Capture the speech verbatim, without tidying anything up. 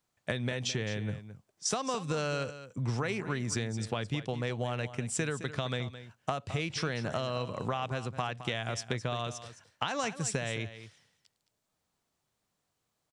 and mention some of the great reasons why people may want to consider becoming a patron of Rob Has a Podcast, because I like to say